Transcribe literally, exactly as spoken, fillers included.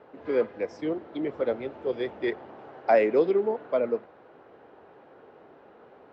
de ampliación y mejoramiento de este aeródromo para los